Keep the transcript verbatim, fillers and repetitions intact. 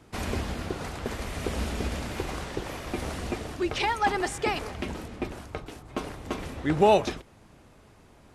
We can't let him escape! We won't!